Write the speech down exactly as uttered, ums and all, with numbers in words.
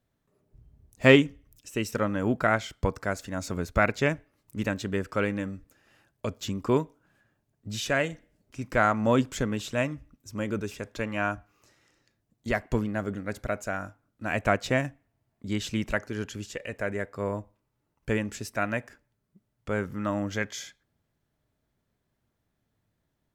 Hej, z tej strony Łukasz, podcast Finansowe Wsparcie. Witam Ciebie w kolejnym odcinku. Dzisiaj kilka moich przemyśleń z mojego doświadczenia, jak powinna wyglądać praca na etacie, jeśli traktujesz oczywiście etat jako pewien przystanek, pewną rzecz,